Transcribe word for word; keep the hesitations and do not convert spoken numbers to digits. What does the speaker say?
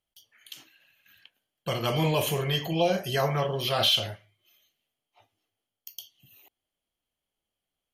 Per damunt la fornícula hi ha una rosassa.